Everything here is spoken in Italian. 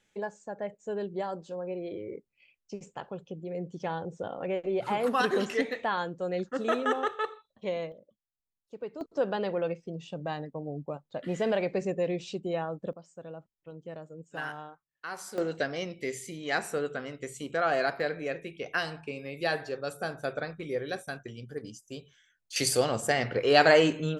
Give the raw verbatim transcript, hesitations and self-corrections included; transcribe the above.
rilassatezza del viaggio, magari ci sta qualche dimenticanza, magari entri così Qualche... tanto nel clima che, che poi tutto è bene quello che finisce bene comunque. Cioè, mi sembra che poi siete riusciti a oltrepassare la frontiera Ma senza... assolutamente sì, assolutamente sì, però era per dirti che anche nei viaggi abbastanza tranquilli e rilassanti gli imprevisti ci sono sempre e avrei in-